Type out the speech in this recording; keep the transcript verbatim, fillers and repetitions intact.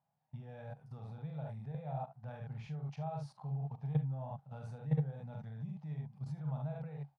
je dozorela ideja, da je prišel čas, ko bo potrebno zadeve nadgraditi oziroma najprej